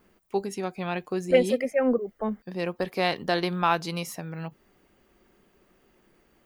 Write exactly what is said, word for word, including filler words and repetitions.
che si va a chiamare così. Penso che sia un gruppo. È vero, perché dalle immagini sembrano